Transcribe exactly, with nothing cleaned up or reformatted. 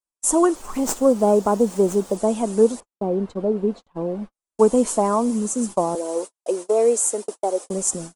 So impressed were they by the visit that they had little to say until they reached home, where they found Missus Barlow a very sympathetic listener.